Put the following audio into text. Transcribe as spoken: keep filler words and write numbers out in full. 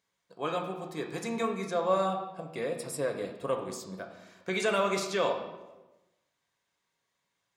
월간 포포트의 배진경 기자와 함께 자세하게 돌아보겠습니다. 배 기자 나와 계시죠?